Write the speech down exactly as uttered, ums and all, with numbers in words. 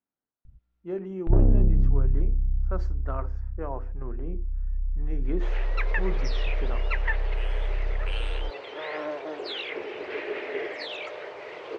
Yal yiwen ad ittwali taṣeddart iɣef nuli nnig-s ur d-yečči kra.